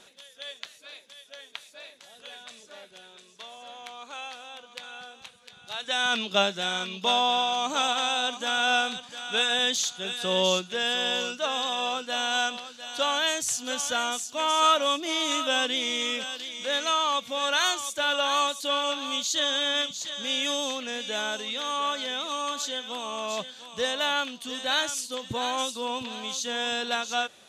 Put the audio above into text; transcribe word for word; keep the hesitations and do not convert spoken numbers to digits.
قدم قدم با هر دم به عشق تو دل دادم، تا اسم سقا رو میبری دلا پر از تلاطم میشه، میون دریای عاشقا دلم تو دست و پا گم میشه. لقب